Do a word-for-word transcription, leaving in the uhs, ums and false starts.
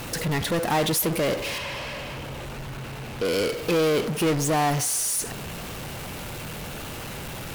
to connect with. I just think it it, it gives us